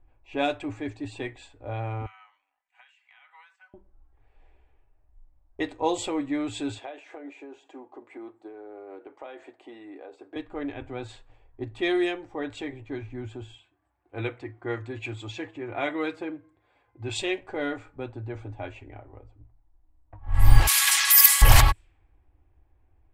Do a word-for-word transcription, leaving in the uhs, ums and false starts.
S H A two fifty-six uh, hashing algorithm. It also uses hash functions to compute the, the private key as a Bitcoin address. Ethereum, for its signatures, uses elliptic curve digital signature algorithm, the same curve but a different hashing algorithm.